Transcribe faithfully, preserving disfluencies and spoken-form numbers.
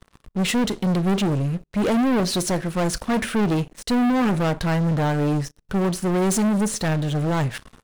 We should, individually, be emulous to sacrifice quite freely still more of our time and our ease towards the raising of the standard of life.